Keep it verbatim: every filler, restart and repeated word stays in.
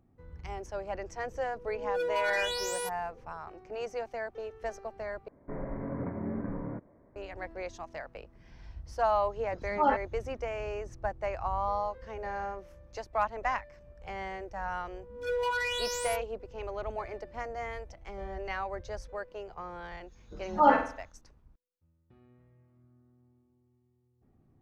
And so he had intensive rehab there. He would have um, kinesiotherapy, physical therapy, and recreational therapy. So he had very, very busy days, but they all kind of just brought him back. And um, each day he became a little more independent, and now we're just working on getting the roads fixed.